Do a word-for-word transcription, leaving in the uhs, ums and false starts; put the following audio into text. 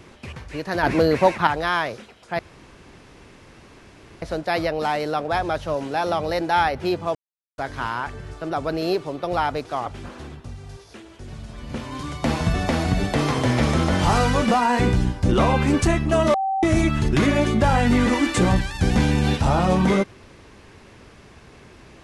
ถือถนัดมือพกพาง่ายใครสนใจอย่างไรลองแวะมาชมและลองเล่นได้ที่พ่อสาขาสำหรับวันนี้ผมต้องลาไปก่อน โลกแห่งเทคโนโลยีเลือกได้ไม่รู้จบ